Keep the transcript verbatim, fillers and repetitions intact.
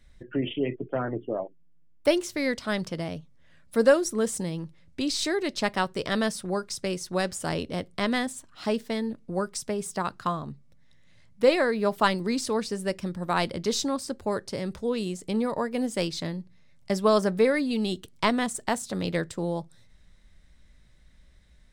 Appreciate the time as well. Thanks for your time today. For those listening, be sure to check out the M S Workspace website at m s dash workspace dot com. There, you'll find resources that can provide additional support to employees in your organization, as well as a very unique M S Estimator tool